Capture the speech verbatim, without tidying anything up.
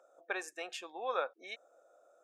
o presidente Lula e